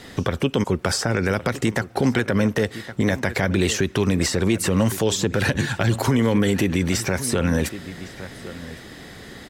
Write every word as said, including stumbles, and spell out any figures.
soprattutto col passare della partita completamente inattaccabile ai suoi turni di servizio, non fosse per alcuni momenti di distrazione nel